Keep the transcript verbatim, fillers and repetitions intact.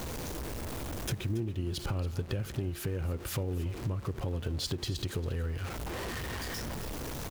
The community is part of the Daphne Fairhope Foley Micropolitan Statistical Area.